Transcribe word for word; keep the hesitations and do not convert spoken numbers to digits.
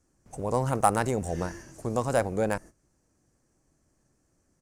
ผมก็ต้องทำตามหน้าที่ของผมอะคุณต้องเข้าใจผมด้วยนะ